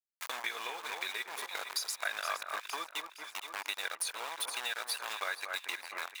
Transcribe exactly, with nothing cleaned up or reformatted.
Von Biologen belegen sogar, dass es eine Art Kultur gibt, die von Generation zu Generation weitergegeben wird.